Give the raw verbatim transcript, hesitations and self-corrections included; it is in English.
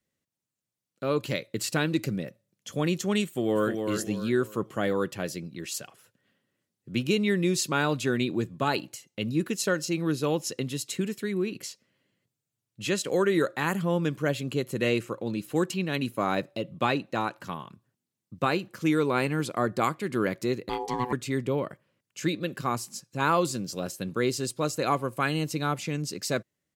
Okay, it's time to commit. twenty twenty-four or, is the or, year for prioritizing yourself. Begin your new smile journey with Byte, and you could start seeing results in just two to three weeks. Just order your at-home impression kit today for only fourteen ninety-five at byte dot com. Byte clear liners are doctor-directed and delivered to your door. Treatment costs thousands less than braces, plus they offer financing options, except